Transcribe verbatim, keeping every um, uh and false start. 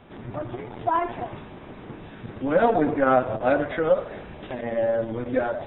What's your fire truck? Well, we've got a ladder truck, and we've got